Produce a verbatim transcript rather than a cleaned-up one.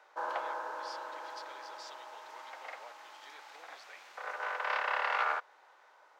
Comissão de Fiscalização e Controle convoca os diretores da empresa.